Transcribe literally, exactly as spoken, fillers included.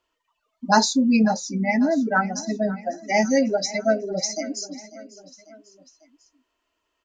Va sovint al cinema durant la seva infantesa i la seva adolescència.